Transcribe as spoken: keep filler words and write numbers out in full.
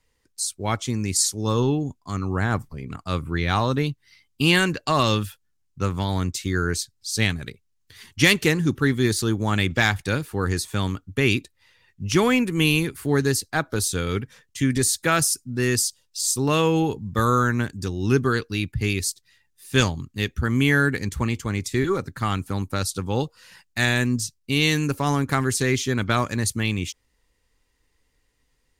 watching the slow unraveling of reality and of the volunteers' sanity. Jenkin, who previously won a BAFTA for his film Bait, joined me for this episode to discuss this slow burn, deliberately paced film. It premiered in twenty twenty-two at the Cannes Film Festival, and in the following conversation about Ennis Maini,